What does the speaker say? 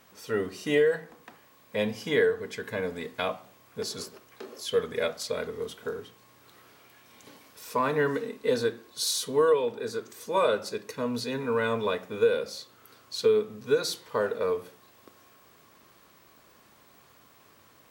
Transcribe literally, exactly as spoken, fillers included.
through here and here, which are kind of the out, this is sort of the outside of those curves. Finer, as it swirled, as it floods, it comes in and around like this. So this part of